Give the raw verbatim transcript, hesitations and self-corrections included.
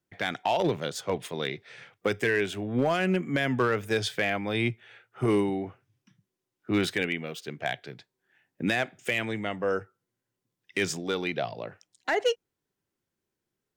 on all of us, hopefully. But there is one member of this family who who is going to be most impacted. And that family member is Lily Dollar. I think